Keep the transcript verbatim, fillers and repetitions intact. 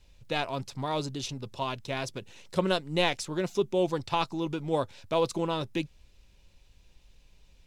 that on tomorrow's edition of the podcast. But coming up next, we're going to flip over and talk a little bit more about what's going on with Big